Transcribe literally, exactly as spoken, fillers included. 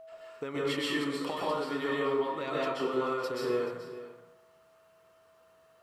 Then we choose pause the video, we want the actual blur to